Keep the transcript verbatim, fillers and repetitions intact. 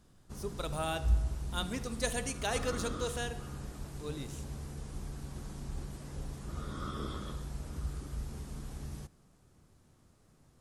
सुप्रभात. आम्ही तुमच्यासाठी काय करू शकतो सर? पोलीस.